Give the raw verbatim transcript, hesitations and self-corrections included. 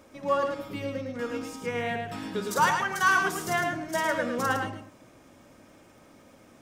He wasn't feeling really scared, cause right when I was standing there in line